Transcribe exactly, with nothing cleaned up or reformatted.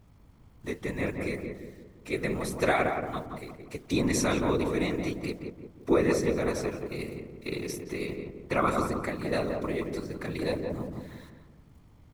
de tener que, que demostrar, ¿no? que, que tienes algo diferente y que puedes llegar a hacer eh, este, trabajos de calidad o proyectos de calidad, ¿no?